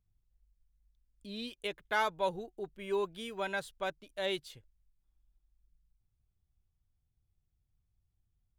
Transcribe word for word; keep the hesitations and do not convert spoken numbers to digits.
ई एकटा बहुउपयोगी वनस्पति अछि।